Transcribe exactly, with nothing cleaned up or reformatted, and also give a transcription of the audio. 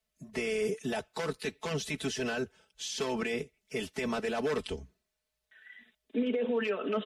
de la Corte Constitucional sobre el tema del aborto? Mire, Julio, nos